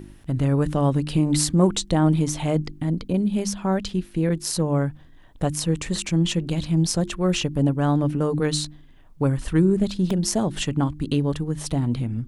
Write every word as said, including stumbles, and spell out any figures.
And therewithal the king smote down his head, and in his heart he feared sore that Sir Tristram should get him such worship in the realm of Logres, wherethrough that he himself should not be able to withstand him.